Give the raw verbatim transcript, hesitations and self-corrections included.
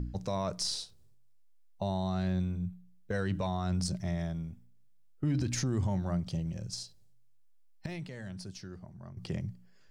thoughts on Barry Bonds and who the true home run king is. Hank Aaron's a true home run king.